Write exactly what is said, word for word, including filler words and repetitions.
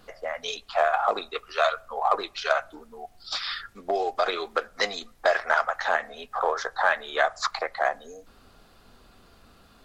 یعنی کە هەڵی دەبژارن و هەڵی بژاردون و بۆ بەڕێوەبردنی بەرنامەکانی پرۆژەکانی یا فکرەکانی